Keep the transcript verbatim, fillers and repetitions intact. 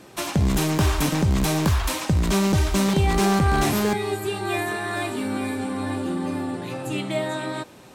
Я соединяю тебя.